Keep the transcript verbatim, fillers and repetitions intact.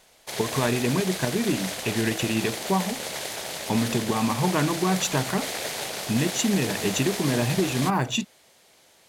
otwariremu ebika bibiri ebyorekyereire kuhwaho, omuti gwa mahogany ogwa kitaka n'ekimera ekiri kumeraho ebijuma aha kiti.